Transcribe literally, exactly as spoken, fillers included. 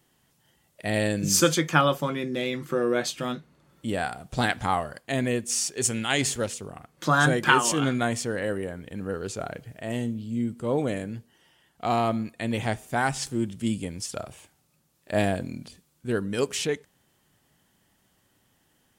And it's such a Californian name for a restaurant. Yeah, Plant Power. And it's it's a nice restaurant. Plant it's like, Power. It's in a nicer area in, in Riverside. And you go in, um, and they have fast food vegan stuff. And their milkshake.